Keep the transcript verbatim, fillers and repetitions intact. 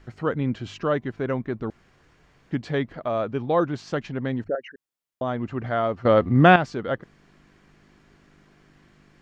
threatening to strike if they don't get the could take uh, the largest section of manufacturing line, which would have uh, massive economic